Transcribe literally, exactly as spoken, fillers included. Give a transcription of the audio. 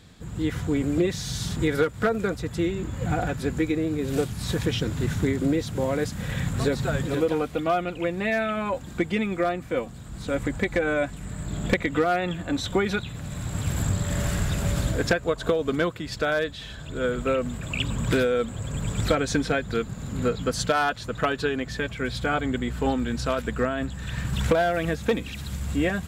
If we miss, if the plant density uh, at the beginning is not sufficient, if we miss more or less the, the a little at the moment, we're now beginning grain fill. So if we pick a pick a grain and squeeze it, it's at what's called the milky stage. The the, the photosynthate, the, the the starch, the protein, et cetera, is starting to be formed inside the grain. Flowering has finished here.